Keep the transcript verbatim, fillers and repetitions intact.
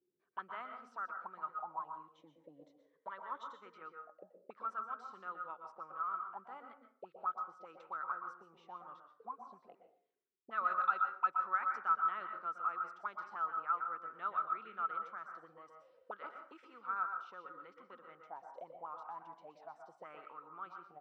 And then he started coming up on my YouTube feed, and I watched a video because I wanted to know what was going on, and then it got to the stage where I was being shown it constantly. Now, I've, I've, I've corrected that now because I was trying to tell the algorithm, no, I'm really not interested in this. But if, if you have show a little bit of interest in what Andrew Tate has to say, or you might even